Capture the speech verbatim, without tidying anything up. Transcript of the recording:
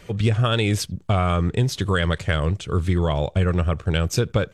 Behani's um, Instagram account, or Viral, I don't know how to pronounce it, but